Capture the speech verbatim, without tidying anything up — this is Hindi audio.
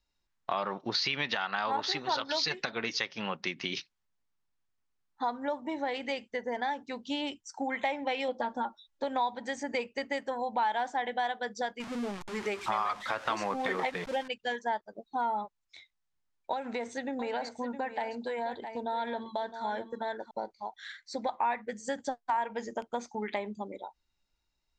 और उसी में जाना है, और हाँ, उसी फिर में हम लोग सबसे भी तगड़ी चेकिंग होती थी। हम लोग भी वही देखते थे ना, क्योंकि स्कूल टाइम वही होता था। तो नौ बजे से देखते थे तो वो बारह साढ़े बारह बज जाती थी मूवी देखने में। हाँ, तो खत्म होते स्कूल टाइम होते। पूरा निकल जाता था। हाँ। और वैसे भी और मेरा वैसे स्कूल भी का मेरा टाइम तो स्कूल का यार टाइम तो इतना यार लंबा इतना था, इतना लंबा था। लंबा था। सुबह आठ बजे से चार बजे तक का स्कूल टाइम था मेरा।